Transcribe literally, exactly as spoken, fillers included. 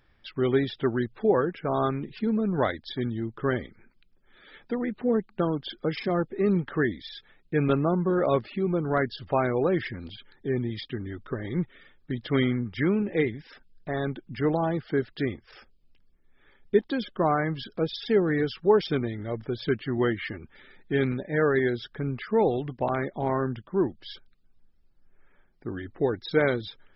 released a report on human rights in Ukraine. The report notes a sharp increase in the number of human rights violations in eastern Ukraine between June eighth and July fifteenth. It describes a serious worsening of the situation in areas controlled by armed groups. The report says